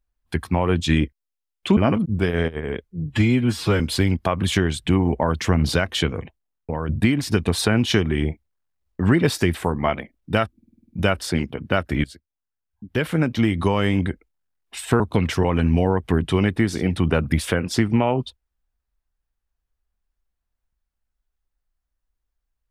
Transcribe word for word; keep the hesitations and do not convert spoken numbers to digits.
technology. A lot of the deals I'm seeing publishers do are transactional, or deals that essentially real estate for money. That that simple, that easy. Definitely going for control and more opportunities into that defensive mode.